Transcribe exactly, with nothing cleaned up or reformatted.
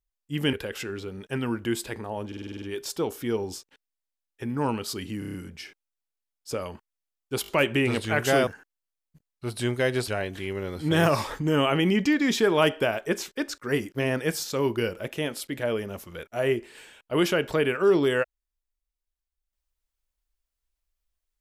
even textures and, and the reduced technology, it still feels enormously huge. So, despite being does a actually, guy, does Doomguy just giant demon in the face? No, no. I mean, you do do shit like that. It's it's great, man. It's so good. I can't speak highly enough of it. I I wish I'd played it earlier.